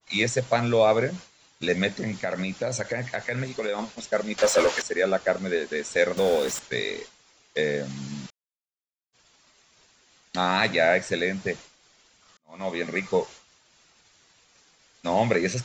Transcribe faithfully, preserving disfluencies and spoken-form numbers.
y ese pan lo abren, le meten carnitas. Acá, acá en México le llamamos carnitas a lo que sería la carne de, de cerdo, este... Eh, ah, ya, excelente. No, no, bien rico. No, hombre, y esas